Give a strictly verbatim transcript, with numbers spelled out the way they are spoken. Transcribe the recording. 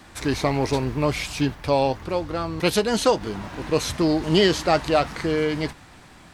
samorządności to program precedensowy. Po prostu nie jest tak jak niektóre